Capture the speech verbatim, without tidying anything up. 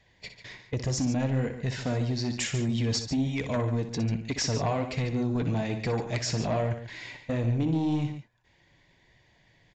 It doesn't matter if I use it through U S B or with an X L R cable with my Go X L R uh, Mini